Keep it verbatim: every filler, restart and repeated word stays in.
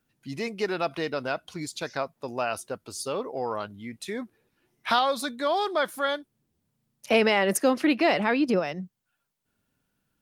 If you didn't get an update on that, please check out the last episode or on YouTube. How's it going, my friend? Hey, man, it's going pretty good. How are you doing?